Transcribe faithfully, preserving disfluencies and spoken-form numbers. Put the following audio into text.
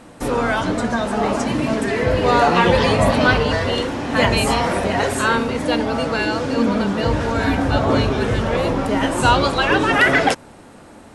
Sora twenty eighteen. Well, I released my E P, High yes. Yes. Um, it's done really well. It was on the Billboard Bubbling one hundred. Yes. So I was like, oh my God.